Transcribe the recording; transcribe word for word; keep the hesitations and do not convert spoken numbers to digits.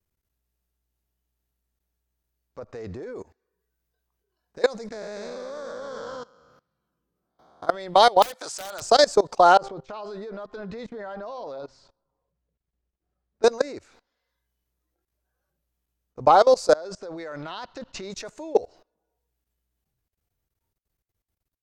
But they do. They don't think that. I mean, my wife has sat in a Sunday school class with Charles said, you have nothing to teach me, I know all this. Then leave. The Bible says that we are not to teach a fool.